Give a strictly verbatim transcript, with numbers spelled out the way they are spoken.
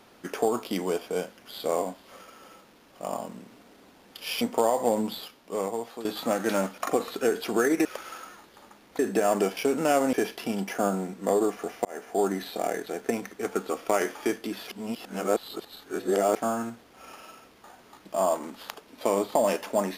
torquey with it. So um, problems. Uh, hopefully it's not going to put. It's rated it down to shouldn't have any fifteen turn motor for five forty size. I think if it's a five fifty, that's the turn. Um, so it's only a twenty